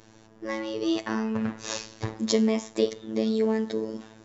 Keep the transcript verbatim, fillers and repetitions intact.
like maybe um gymnastic then you want to